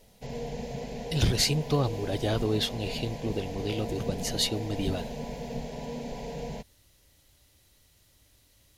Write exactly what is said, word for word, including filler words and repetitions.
El recinto amurallado es un ejemplo del modelo de urbanización medieval.